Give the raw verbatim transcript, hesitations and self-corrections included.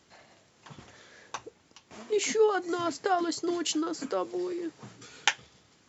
еще одна осталась ночь нас с тобой.